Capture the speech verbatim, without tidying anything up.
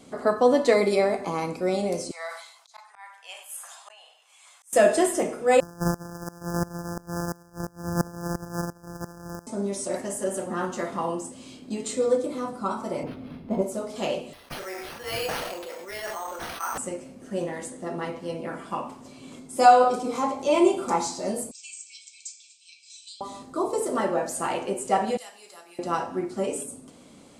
Purple the dirtier, and green is your check mark, it's clean. So just a great from your surfaces around your homes, you truly can have confidence that it's okay to replace and get rid of all the toxic cleaners that might be in your home. So if you have any questions, please feel free to give me a call. Go visit my website. It's w w w dot replace